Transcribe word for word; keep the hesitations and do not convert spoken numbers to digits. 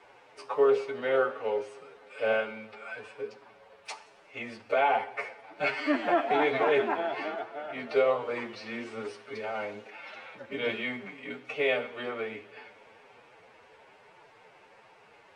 Course in Miracles, and I said, he's back. You don't leave Jesus behind. You know, you you can't really